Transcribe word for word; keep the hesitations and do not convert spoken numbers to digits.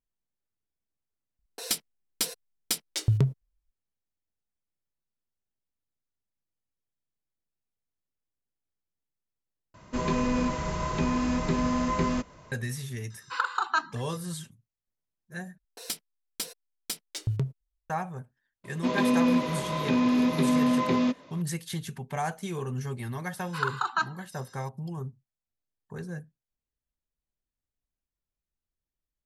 Era desse jeito. Todos, né? Tava. Eu não gastava os dinheiros, os dinheiros, tipo, vamos dizer que tinha tipo prata e ouro no joguinho. Eu não gastava os ouro. Não gastava, ficava acumulando. Pois é.